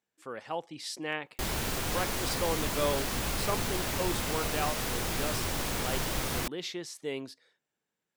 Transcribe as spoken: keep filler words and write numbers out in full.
for a healthy snack, breakfast on the go, something post-workout, or just like delicious things.